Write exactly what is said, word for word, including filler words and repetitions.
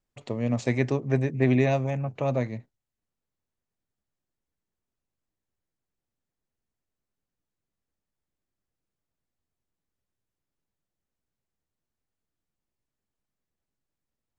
Yo no sé qué tu- de- de- debilidad ven nuestros ataques.